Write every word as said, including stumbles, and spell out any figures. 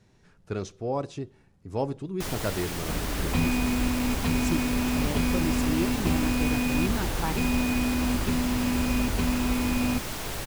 transporte, envolve tudo isso na cadeia de manutenção. Sim, é, fornecimento de matéria-prima,